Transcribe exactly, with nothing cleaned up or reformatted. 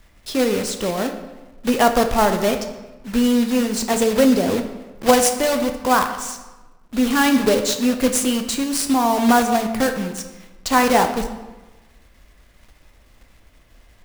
curious door, the upper part of it, being used as a window, was filled with glass, behind which you could see two small muslin curtains tied up with